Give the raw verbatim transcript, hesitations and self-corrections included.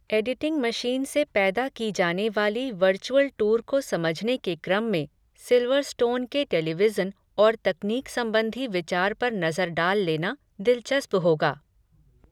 Editing machine से पैदा की जाने वाली वर्चुअल टूर को समझने के क्रम में, सिल्वरस्टोन के टेलीविज़न और तकनीक संबंधी विचार पर नज़र डाल लेना, दिलचस्प होगा.